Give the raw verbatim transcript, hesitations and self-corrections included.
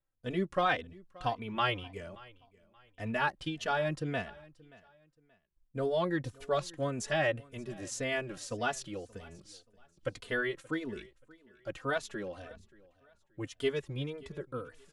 A new pride taught me mine ego, and that teach I unto men. No longer to thrust one's head into the sand of celestial things, but to carry it freely, a terrestrial head, which giveth meaning to the earth.